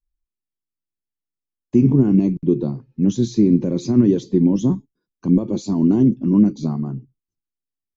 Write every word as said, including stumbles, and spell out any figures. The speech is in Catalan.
Tinc una anècdota, no sé si interessant o llastimosa, que em va passar un any en un examen.